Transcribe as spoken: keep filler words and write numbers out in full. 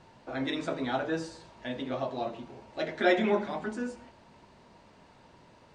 I'm getting something out of this, and I think it'll help a lot of people. Like, could I do more conferences?